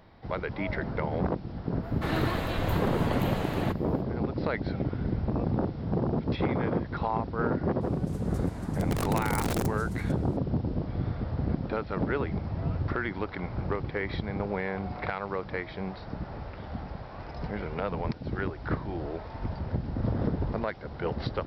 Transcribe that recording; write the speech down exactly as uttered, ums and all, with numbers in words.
by the Dietrich Dome. And it looks like some patinted copper and glass work. It does a really pretty looking rotation in the wind, counter rotations. Here's another one that's really cool. I'd like to build stuff